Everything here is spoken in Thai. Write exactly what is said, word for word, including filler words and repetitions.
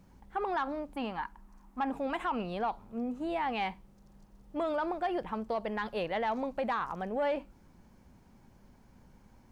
ถ้ามึงรักมึงจริงอ่ะมันคงไม่ทำอย่างนี้หรอกมันเหี้ยไงมึงแล้วมึงก็หยุดทำตัวเป็นนางเอกได้แล้วมึงไปด่ามันเว้ย